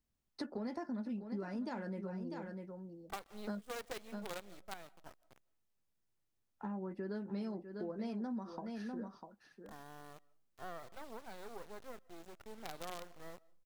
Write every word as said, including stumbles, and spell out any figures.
这国内它可能是圆一点的那种圆一点的那种米啊。你是说在英国的米饭不好吃？啊，我觉得没有国内那么好吃，那么好吃。呃，呃，那我感觉我在这儿，比如说可以买到什么